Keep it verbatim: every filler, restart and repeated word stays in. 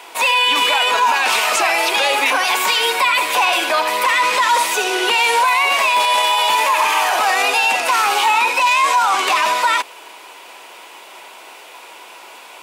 You got the magic touch, baby.